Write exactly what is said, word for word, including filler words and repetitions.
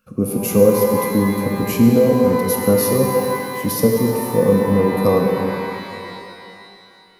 With a choice between cappuccino and espresso, she settled for an Americano.